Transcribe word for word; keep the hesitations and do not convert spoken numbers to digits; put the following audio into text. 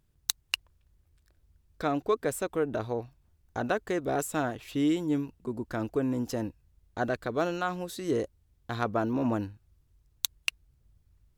Kanko kɛse koro da hɔ. Adaka ebaasa a hwee nnim gugu kanko no nkyɛn. Adakaba no n'ahosu yɛ ahaban mono.